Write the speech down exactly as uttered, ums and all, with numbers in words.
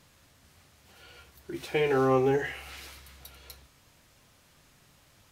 retainer on there.